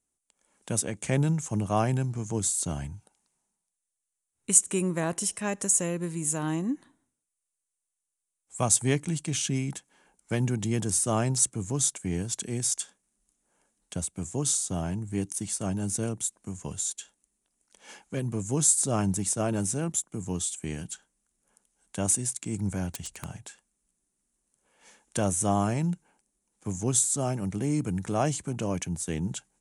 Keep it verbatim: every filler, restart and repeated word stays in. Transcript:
Das Erkennen von reinem Bewusstsein. Ist Gegenwärtigkeit dasselbe wie Sein? Was wirklich geschieht, wenn du dir des Seins bewusst wirst, ist, das Bewusstsein wird sich seiner selbst bewusst. Wenn Bewusstsein sich seiner selbst bewusst wird, das ist Gegenwärtigkeit. Da Sein, Bewusstsein und Leben gleichbedeutend sind,